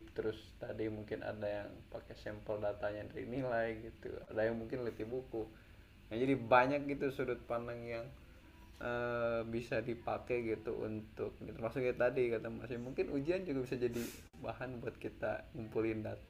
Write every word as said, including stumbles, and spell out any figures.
terus tadi mungkin ada yang pakai sampel datanya dari nilai gitu, ada yang mungkin teliti buku. Nah, jadi banyak gitu sudut pandang yang uh, bisa dipakai gitu untuk gitu. Termasuk kayak tadi kata Mas, mungkin ujian juga bisa jadi bahan buat kita ngumpulin data